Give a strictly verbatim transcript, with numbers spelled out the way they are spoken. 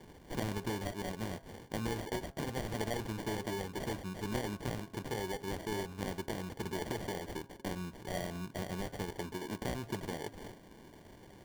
and I'm going to do that right now. And we'll have a license for the arbitration, so now you can't control what the referee, you know, the time is going to be a horse lawsuit, and, um, and that sort of thing, but you can control